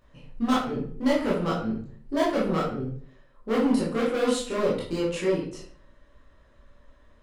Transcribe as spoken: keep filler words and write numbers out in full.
Mutton, neck of mutton, leg of mutton, wouldn't a good roast joint be a treat?